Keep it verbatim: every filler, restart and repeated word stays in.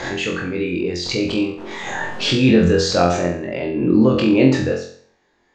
Presidential Committee is taking heed of this stuff and, and looking into this.